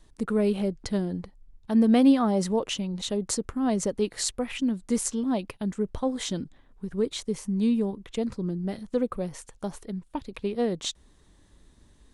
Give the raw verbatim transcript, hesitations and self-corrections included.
The grey head turned, and the many eyes watching showed surprise at the expression of dislike and repulsion with which this New York gentleman met the request thus emphatically urged.